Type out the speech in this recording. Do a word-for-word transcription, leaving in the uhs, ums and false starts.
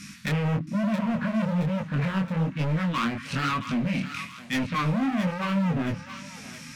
And how easily this could happen in your life throughout the week. And so I really love this